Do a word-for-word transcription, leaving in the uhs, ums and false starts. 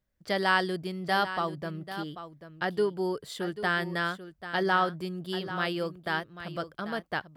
ꯖꯂꯥꯂꯨꯗꯗꯤꯟꯗ ꯄꯥꯎꯗꯝꯈꯤ, ꯑꯗꯨꯕꯨ ꯁꯨꯜꯇꯥꯟꯅ ꯑꯂꯥꯎꯗꯗꯤꯟꯒꯤ ꯃꯥꯢꯌꯣꯛꯇ ꯊꯕꯛ ꯑꯃꯇ